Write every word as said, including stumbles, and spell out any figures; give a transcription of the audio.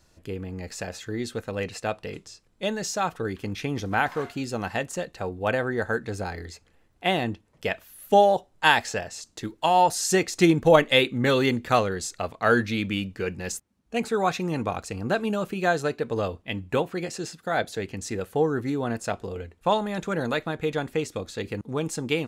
gaming accessories with the latest updates. In this software, you can change the macro keys on the headset to whatever your heart desires, and get full access to all sixteen point eight million colors of R G B goodness. Thanks for watching the unboxing, and let me know if you guys liked it below. And don't forget to subscribe so you can see the full review when it's uploaded. Follow me on Twitter and like my page on Facebook so you can win some games.